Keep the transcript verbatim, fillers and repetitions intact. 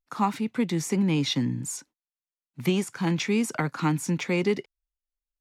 coffee-producing nations. These countries are concentrated